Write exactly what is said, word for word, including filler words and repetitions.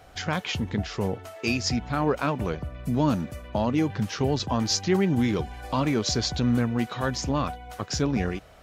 Traction control, A C power outlet, one, audio controls on steering wheel, audio system memory card slot, auxiliary,